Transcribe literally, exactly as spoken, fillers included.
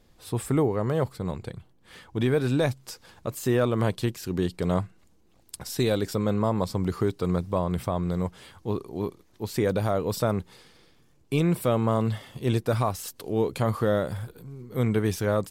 så förlorar man ju också någonting. Och det är väldigt lätt att se alla de här krigsrubrikerna, se liksom en mamma som blir skjuten med ett barn i famnen och, och, och, och se det här, och sen inför man i lite hast och kanske under viss rädsla